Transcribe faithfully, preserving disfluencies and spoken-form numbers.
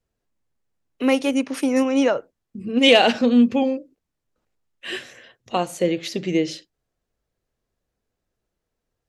Meio que é tipo o fim da humanidade. Yeah, um pum. Pá, sério, que estupidez.